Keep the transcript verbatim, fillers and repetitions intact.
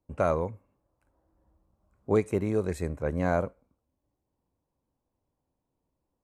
o he querido desentrañar